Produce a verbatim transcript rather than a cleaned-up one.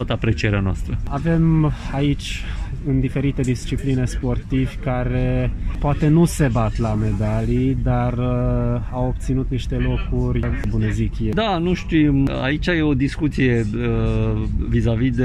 tot aprecierea noastră. Avem aici în diferite discipline sportivi care poate nu se bat la medalii, dar uh, au obținut niște locuri bune, zic eu. Da, nu știu, aici e o discuție uh, vis-a-vis de